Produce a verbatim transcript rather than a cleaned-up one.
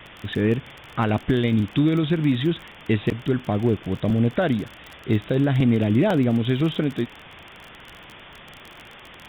acceder a la plenitud de los servicios, excepto el pago de cuota monetaria. Esta es la generalidad, digamos, esos treinta